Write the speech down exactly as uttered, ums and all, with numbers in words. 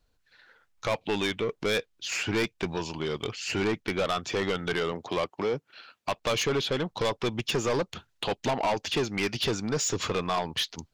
Kabloluydu ve sürekli bozuluyordu. Sürekli garantiye gönderiyordum kulaklığı. Hatta şöyle söyleyeyim, kulaklığı bir kez alıp toplam altı kez mi yedi kez mi de sıfırını almıştım.